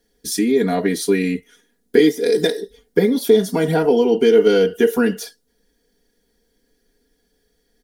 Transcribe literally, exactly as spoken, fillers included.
see, and obviously, base, Bengals fans might have a little bit of a different